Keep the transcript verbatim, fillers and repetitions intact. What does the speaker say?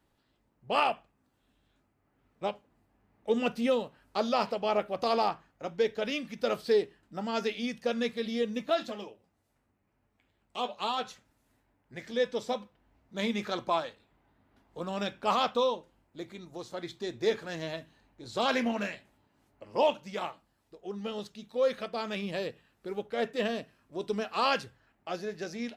बाप रब उम्मतियों, अल्लाह तबारक व तआला रब्बे करीम की तरफ से नमाज ईद करने के लिए निकल चलो। अब आज निकले तो सब नहीं निकल पाए, उन्होंने कहा तो, लेकिन वो फरिश्ते देख रहे हैं कि जालिमों ने रोक दिया, तो उनमें उसकी कोई खता नहीं है। फिर वो कहते हैं वो तुम्हें आज अजर जजील